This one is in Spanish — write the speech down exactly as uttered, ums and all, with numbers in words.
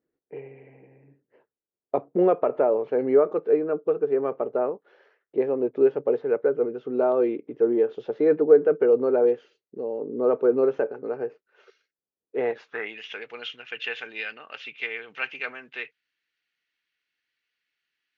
Eh, ap un apartado, o sea, en mi banco hay una cosa que se llama apartado, que es donde tú desapareces la plata, la metes a un lado y, y te olvidas. O sea, sigue en tu cuenta, pero no la ves, no, no la puedes, no la sacas, no la ves. Este, y listo, le pones una fecha de salida, ¿no? Así que prácticamente